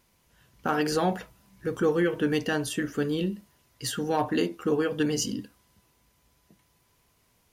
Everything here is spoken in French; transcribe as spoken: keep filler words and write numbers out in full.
Par exemple, le chlorure de méthane sulfonyle est souvent appelé chlorure de mésyle.